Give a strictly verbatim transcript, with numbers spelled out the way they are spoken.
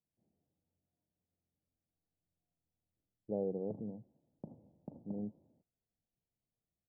La verdad no. No.